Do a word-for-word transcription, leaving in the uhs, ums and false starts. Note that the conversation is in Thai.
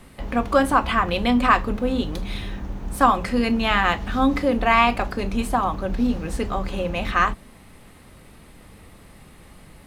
รบกวนสอบถามนิดนึงค่ะคุณผู้หญิงสองคืนเนี่ยห้องคืนแรกกับคืนที่สองคุณผู้หญิงรู้สึกโอเคไหมคะ